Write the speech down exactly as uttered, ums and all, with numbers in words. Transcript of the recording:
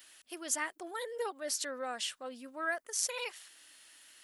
He was at the window, Mister Rush, while you were at the safe.